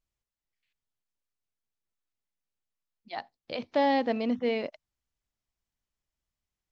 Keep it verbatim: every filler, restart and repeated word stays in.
Ya. Esta también es de